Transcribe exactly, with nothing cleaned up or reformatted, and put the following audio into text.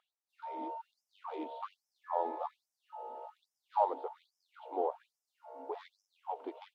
more. We hope to keep